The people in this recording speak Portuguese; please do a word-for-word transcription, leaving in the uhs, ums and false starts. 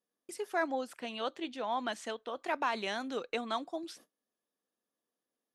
E se for música em outro idioma, se eu tô trabalhando, eu não consigo